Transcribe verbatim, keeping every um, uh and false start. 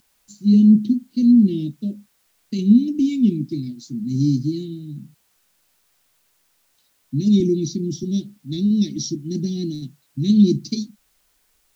siam thukin na to teng ding in kilai sum hi hi nang ilung sim suma nang ngai sut na dana nang i thei